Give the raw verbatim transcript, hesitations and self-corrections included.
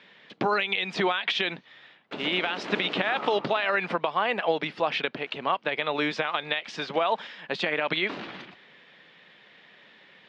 spring into action. He has to be careful. Player in from behind. That will be Flusha to pick him up. They're going to lose out on Nex as well as J W.